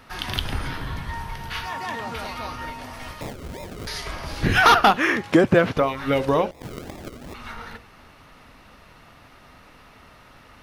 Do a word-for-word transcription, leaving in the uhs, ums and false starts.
Good theft on, little bro.